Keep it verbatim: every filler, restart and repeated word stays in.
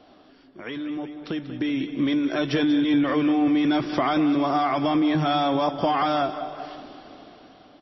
علم الطب من أجل العلوم نفعا وأعظمها وقعا،